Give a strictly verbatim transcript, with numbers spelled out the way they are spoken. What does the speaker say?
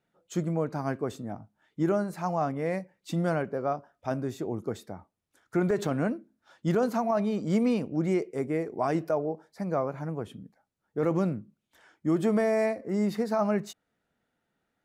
죽임을 당할 것이냐, 이런 상황에 직면할 때가 반드시 올 것이다. 그런데 저는 이런 상황이 이미 우리에게 와 있다고 생각을 하는 것입니다. 여러분, 요즘에 이 세상을